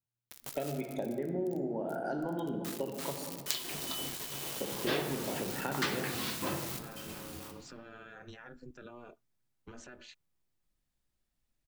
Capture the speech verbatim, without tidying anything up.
كانوا بيتكلموا وقال له انا اللي مختار القصر. فاختياره مش هينحل يعني. بس يعني عارف انت اللي هو ما سابش